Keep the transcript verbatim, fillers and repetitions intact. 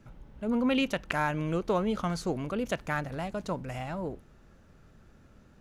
แล้วมึงก็ไม่รีบจัดการมึงรู้ตัวไม่มีความสุขมึงก็รีบจัดการแต่แรกก็จบแล้ว